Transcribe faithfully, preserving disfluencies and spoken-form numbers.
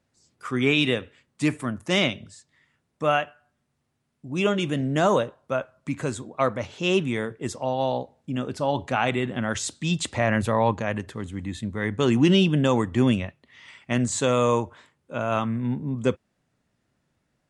creative, different things. But we don't even know it, but because our behavior is all, you know, it's all guided, and our speech patterns are all guided towards reducing variability. We didn't even know we're doing it. And so um, the